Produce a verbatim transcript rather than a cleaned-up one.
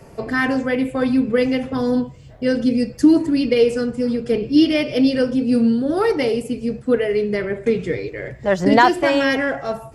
Avocado's ready for you. Bring it home. It'll give you two, three days until you can eat it, and it'll give you more days if you put it in the refrigerator. There's so nothing. It's just a matter of